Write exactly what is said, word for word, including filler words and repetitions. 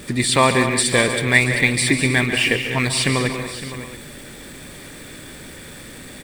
They decided instead to maintain city membership on a similar